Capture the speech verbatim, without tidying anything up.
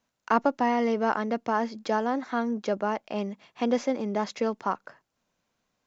Upper Paya Lebar Underpass Jalan Hang Jebat and Henderson Industrial Park